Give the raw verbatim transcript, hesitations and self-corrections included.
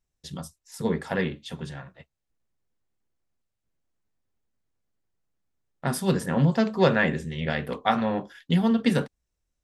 します。すごい軽い食事なので。あ、そうですね。重たくはないですね、意外と。あの、日本のピザって